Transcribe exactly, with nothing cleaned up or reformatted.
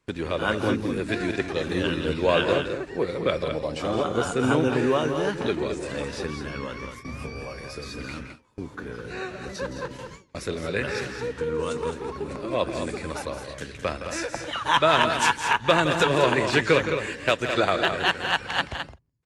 فيديو هذا حيكون فيديو ذكرى للوالده وبعد رمضان ان شاء الله. بس انه للوالده للوالده يسلم على الوالده. الله يسلمك اخوك. اسلم عليك. الوالده واضح انك نصراني. بانت بانت بانت. شكرا يعطيك العافيه.